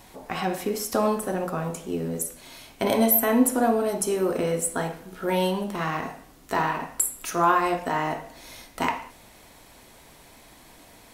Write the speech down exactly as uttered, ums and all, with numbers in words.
I have a few stones that I'm going to use. And in a sense, what I want to do is like bring that, that drive, that, that